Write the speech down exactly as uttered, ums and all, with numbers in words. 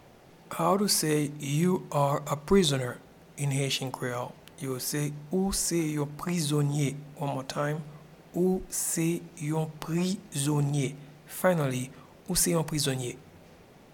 How to say you are a prisoner in Haitian Creole? You will say ou c'est un prisonnier. One more time. Ou c'est un prisonnier. Finally, ou c'est un prisonnier.